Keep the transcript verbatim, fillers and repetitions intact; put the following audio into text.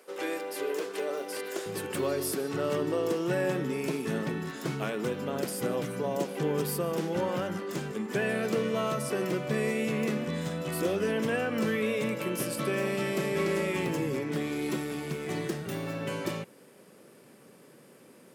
So twice in a millennium I let myself fall for someone and bear the loss and the pain, so their memory can sustain.